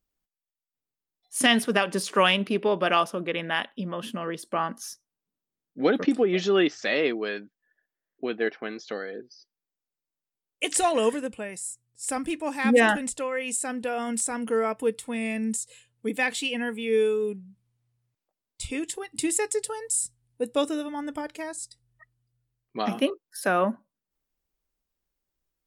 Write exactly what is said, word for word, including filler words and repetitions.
sense without destroying people, but also getting that emotional response. What do people usually say with with their twin stories? It's all over the place. Some people have yeah. twin stories, some don't. Some grew up with twins. We've actually interviewed two twin, two sets of twins with both of them on the podcast. Wow. I think so.